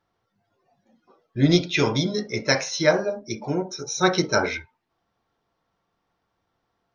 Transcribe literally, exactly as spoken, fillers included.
L'unique turbine est axiale et compte cinq étages.